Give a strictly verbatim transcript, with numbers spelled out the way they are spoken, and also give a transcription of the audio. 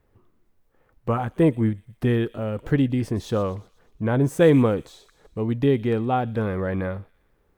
But I think we did a pretty decent show. And I didn't say much, but we did get a lot done right now.